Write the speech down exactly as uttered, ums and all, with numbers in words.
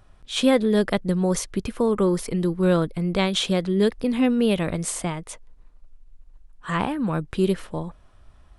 She had looked at the most beautiful rose in the world, and then she had looked in her mirror and said, "I am more beautiful."